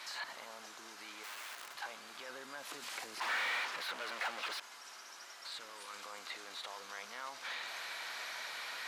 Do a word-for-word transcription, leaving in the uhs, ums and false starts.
and do the tighten together method because this one doesn't come with this. So I'm going to install them right now.